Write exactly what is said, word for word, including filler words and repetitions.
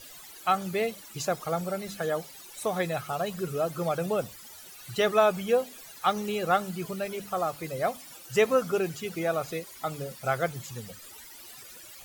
आं बे हिसाब खालामग्रानि सायाव सहायनो हानाय गोहोआ गोमादोंमोन जेब्ला बियो आंनि रां दिहुननायनि फाला फैनायाव जेबो गोरोन्थि गैयालासे आंनो रागा दिन्थिदोंमोन।